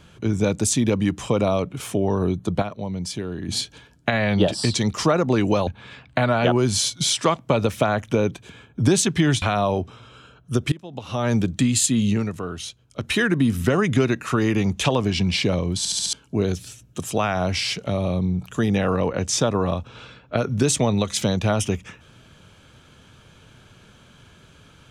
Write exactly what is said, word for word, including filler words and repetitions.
that the C W put out for the Batwoman series. And yes. it's incredibly well. And I yep. was struck by the fact that this appears how the people behind the D C universe appear to be very good at creating television shows with The Flash, um, Green Arrow, et cetera. Uh, this one looks fantastic.